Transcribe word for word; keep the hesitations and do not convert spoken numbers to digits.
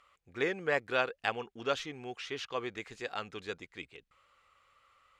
Glenn ম্যাকগ্রার এমন উদাসীন মুখ শেষ কবে দেখেছে আন্তর্জাতিক ক্রিকেট?